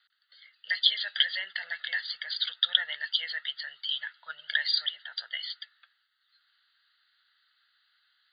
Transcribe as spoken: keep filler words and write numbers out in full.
La chiesa presenta la classica struttura della chiesa bizantina, con ingresso orientato ad est.